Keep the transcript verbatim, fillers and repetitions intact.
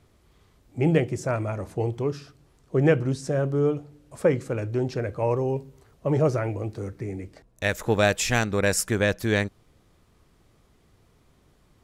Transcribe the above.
Mindenki számára fontos, hogy ne Brüsszelből a fejük felett döntsenek arról, ami hazánkban történik. F. Kovács Sándor ezt követően